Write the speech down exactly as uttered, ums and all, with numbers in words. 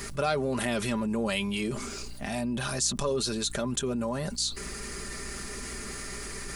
But I won't have him annoying you, and I suppose it has come to annoyance.